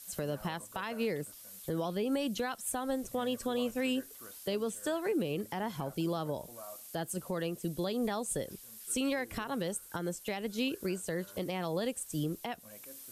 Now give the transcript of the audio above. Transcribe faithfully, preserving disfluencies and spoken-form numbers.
for the past five years, and while they may drop some in twenty twenty-three, they will still remain at a healthy level. That's according to Blaine Nelson, senior economist on the Strategy, Research, and Analytics team at